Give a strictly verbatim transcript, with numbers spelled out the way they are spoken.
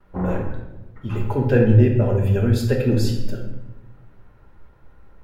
Mal, il est contaminé par le virus technocyte.